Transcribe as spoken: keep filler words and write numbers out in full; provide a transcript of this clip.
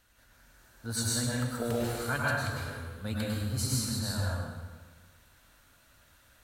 The snake fought frantically, making hissing sound.